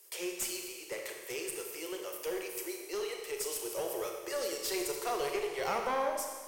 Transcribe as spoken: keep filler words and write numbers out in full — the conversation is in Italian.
K T V that conveys the feeling of thirty-three million pixels with over a billion shades of color hitting your eyeballs?